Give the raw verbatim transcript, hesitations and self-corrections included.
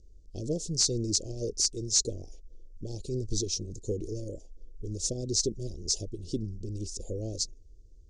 I've often seen these islets in the sky, marking the position of the Cordillera, when the far distant mountains have been hidden beneath the horizon.